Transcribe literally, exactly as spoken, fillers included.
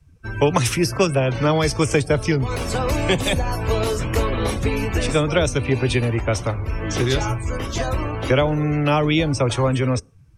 O mai fi scos, dar n-am mai scos ăștia film. Și că nu trebuia să fie pe generic asta. Serios? Era un R E M sau ceva în genul ăsta.